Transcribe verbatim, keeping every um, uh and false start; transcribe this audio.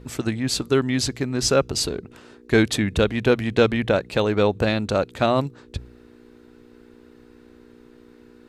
for the use of their music in this episode. Go to w w w dot kelly bell band dot com